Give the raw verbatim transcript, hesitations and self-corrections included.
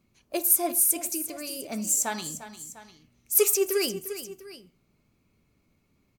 It said sixty-three and sunny. sixty-three.